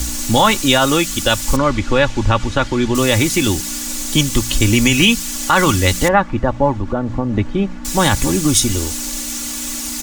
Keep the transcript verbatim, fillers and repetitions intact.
মই ইয়ালৈ কিতাপখনৰ বিষয়ে সোধা পোছা কৰিবলৈ আহিছিলোঁ, কিন্তু খেলিমেলি আৰু লেতেৰা কিতাপৰ দোকানখন দেখি মই আঁতৰি গৈছিলোঁ।